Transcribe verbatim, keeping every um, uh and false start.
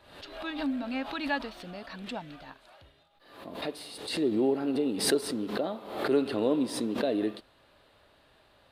촛불혁명의 뿌리가 됐음을 강조합니다. 팔십칠 년 유월 항쟁이 있었으니까 그런 경험이 있으니까 이렇게